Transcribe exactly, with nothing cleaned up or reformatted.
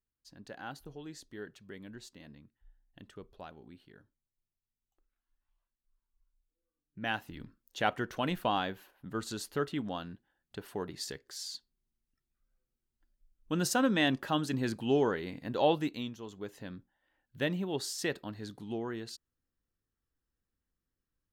and to ask the Holy Spirit to bring understanding and to apply what we hear. Matthew chapter twenty-five, verses thirty-one to forty-six. When the Son of Man comes in his glory, and all the angels with him, then he will sit on his glorious